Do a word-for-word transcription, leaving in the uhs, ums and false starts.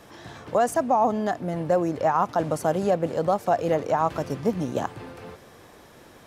وسبع من ذوي الإعاقة البصرية بالإضافة إلى الإعاقة الذهنية.